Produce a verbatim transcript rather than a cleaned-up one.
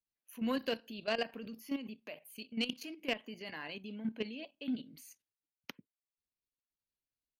Fu molto attiva la produzione di pezzi nei centri artigianali di Montpellier e Nîmes.